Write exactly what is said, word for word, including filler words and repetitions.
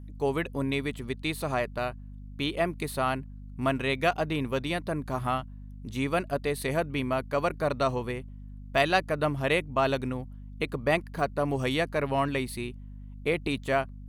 Covid ਉੱਨੀ ਵਿੱਚ ਵਿੱਤੀ ਸਹਾਇਤਾ, ਪੀਐਮ ਕਿਸਾਨ, ਮਨਰੇਗਾ ਅਧੀਨ ਵਧੀਆਂ ਤਨਖਾਹਾਂ, ਜੀਵਨ ਅਤੇ ਸਿਹਤ ਬੀਮਾ ਕਵਰ ਕਰਦਾ ਹੋਵੇ, ਪਹਿਲਾ ਕਦਮ ਹਰੇਕ ਬਾਲਗ਼ ਨੂੰ ਇੱਕ ਬੈਂਕ ਖਾਤਾ ਮੁਹੱਈਆ ਕਰਵਾਉਣ ਲਈ ਸੀ, ਇਹ ਟੀਚਾ